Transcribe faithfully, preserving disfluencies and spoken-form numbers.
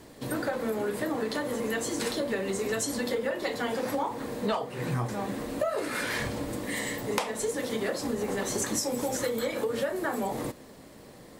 Un peu comme on le fait dans le cas des exercices de Kegel. Les exercices de Kegel, quelqu'un est au courant? Non. Non. Les exercices de Kegel sont des exercices qui sont conseillés aux jeunes mamans